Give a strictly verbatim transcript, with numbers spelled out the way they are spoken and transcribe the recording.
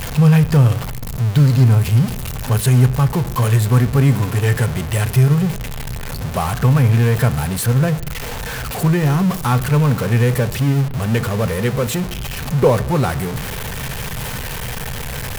मलाई त दुई दिन अघि बचैयप्पाको कलेज वरिपरि घुमिरहेका विद्यार्थीहरूले बाटोमा हिँडिरहेका मानिसहरूलाई खुलेआम आक्रमण गरिरहेका थिए भन्ने खबर हेरेपछि डर पो लाग्यो।